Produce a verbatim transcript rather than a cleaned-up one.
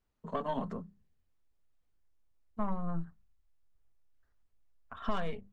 かなと。ああ、はい。